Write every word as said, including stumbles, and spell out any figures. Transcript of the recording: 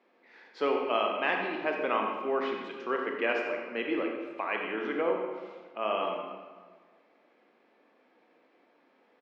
So uh, Maggie has been on before. She was a terrific guest, like maybe like five years ago. Um,